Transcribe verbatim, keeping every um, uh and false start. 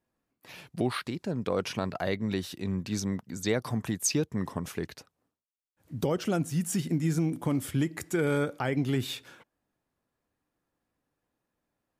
Wo steht denn Deutschland eigentlich in diesem sehr komplizierten Konflikt? Deutschland sieht sich in diesem Konflikt äh, eigentlich